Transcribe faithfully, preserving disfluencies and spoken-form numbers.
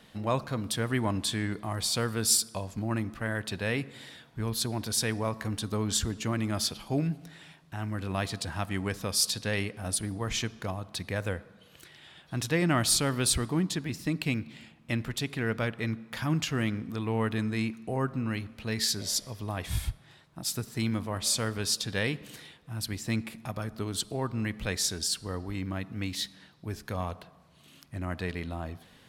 Welcome to everyone to our service of morning prayer today. We also want to say welcome to those who are joining us at home, and we're delighted to have you with us today as we worship God together. And today in our service, we're going to be thinking in particular about encountering the Lord in the ordinary places of life. That's the theme of our service today, as we think about those ordinary places where we might meet with God in our daily life.